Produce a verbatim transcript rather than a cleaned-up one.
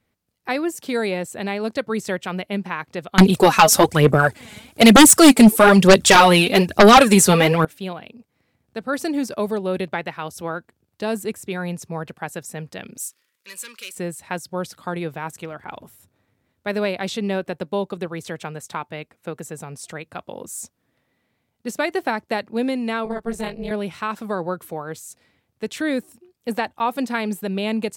I was curious, and I looked up research on the impact of unequal household labor, and it basically confirmed what Jolly and a lot of these women were feeling. The person who's overloaded by the housework does experience more depressive symptoms, and in some cases has worse cardiovascular health. By the way, I should note that the bulk of the research on this topic focuses on straight couples. Despite the fact that women now represent nearly half of our workforce, the truth is that oftentimes the man gets